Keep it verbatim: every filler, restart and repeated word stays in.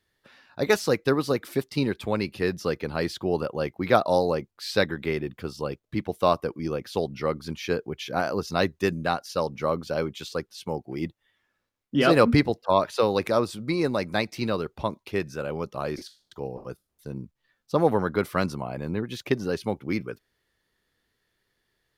I guess like there was like fifteen or twenty kids like in high school that like we got all like segregated because like people thought that we like sold drugs and shit, which I listen, I did not sell drugs. I would just like to smoke weed. Yeah. So, you know, people talk. So like I was me and like nineteen other punk kids that I went to high school with. And some of them are good friends of mine. And they were just kids that I smoked weed with.